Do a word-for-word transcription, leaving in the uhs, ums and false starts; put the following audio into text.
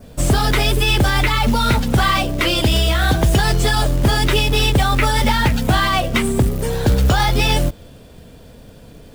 So tasty, but I won't fight. Really, I'm such a good kitty, don't put up fights. But if